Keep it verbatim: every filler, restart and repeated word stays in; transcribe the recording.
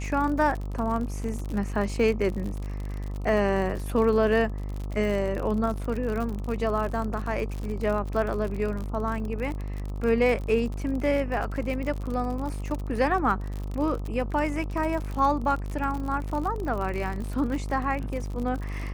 Şu anda tamam, siz mesela şey dediniz, eee, soruları, eee, ondan soruyorum, hocalardan daha etkili cevaplar alabiliyorum falan gibi. Böyle eğitimde ve akademide kullanılması çok güzel ama bu yapay zekâya fal baktıranlar falan da var yani. Sonuçta herkes bunu